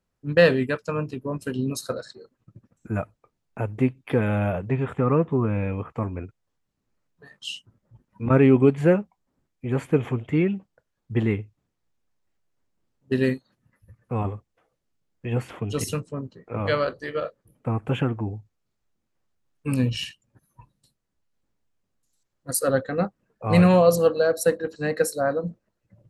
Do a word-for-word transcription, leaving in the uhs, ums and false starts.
مبابي جاب تمن تجوان في النسخة الأخيرة. لا. اديك آه، اديك اختيارات و- واختار منها. ماشي. ماريو جوتزا، جاستن فونتين، بيليه. بيليه. غلط. جاست فونتين. جاستن فونتي جاب اه. قد إيه بقى؟ تلتاشر جول. ماشي. أسألك أنا. مين اه. هو أصغر لاعب سجل في نهائي كأس العالم؟